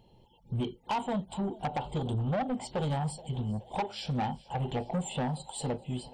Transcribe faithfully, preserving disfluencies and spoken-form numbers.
mais avant tout à partir de mon expérience et de mon propre chemin, avec la confiance que cela puisse